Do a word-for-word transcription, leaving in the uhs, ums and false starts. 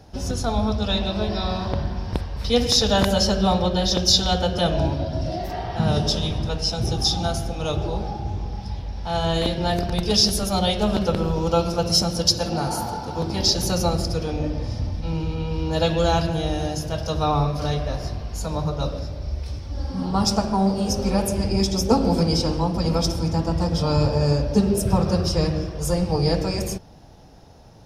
Do samochodu rajdowego pierwszy raz zasiadłam bodajże trzy lata temu, e, czyli w dwa tysiące trzynastym roku. E, jednak mój pierwszy sezon rajdowy to był rok dwa tysiące czternasty. To był pierwszy sezon, w którym mm, regularnie startowałam w rajdach samochodowych. Masz taką inspirację jeszcze z domu wyniesioną, ponieważ twój tata także e, tym sportem się zajmuje. To jest